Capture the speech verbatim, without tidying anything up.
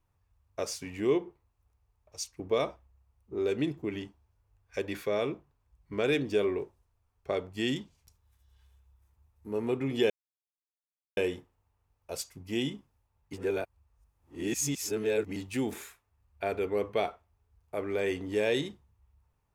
Astou Diop Astou Ba Lamine Koli Hadi Fall Marème Diallo Pape Gueye Mamadou Ndiaye Astou Gueye Idela Yesi Samer Bi Diouf Adama Ba Ablaye Ndiaye